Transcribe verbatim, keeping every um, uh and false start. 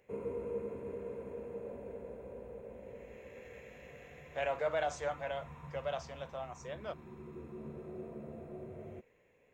¿Pero qué operación, pero qué operación le estaban haciendo?